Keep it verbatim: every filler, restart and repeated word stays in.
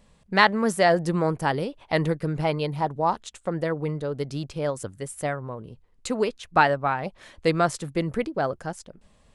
Mademoiselle de Montalais and her companion had watched from their window the details of this ceremony, to which, by the by, they must have been pretty well accustomed.